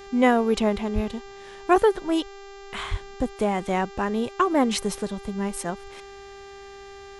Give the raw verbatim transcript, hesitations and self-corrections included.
No, returned Henrietta. Rather than we... But there, there, Bunny, I'll manage this little thing myself.